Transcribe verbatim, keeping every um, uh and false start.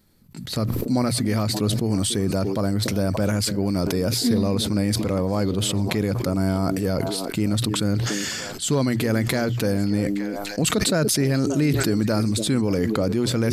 Sä oot monessakin haastattelussa puhunut siitä, että paljonko sitä teidän perheessä kuunneltiin ja sillä on ollut semmoinen inspiroiva vaikutus suhun kirjoittajana ja, ja kiinnostukseen suomen kielen käyttäjänä. Niin uskotko sä, että siihen liittyy mitään semmoista symboliikkaa, että Juice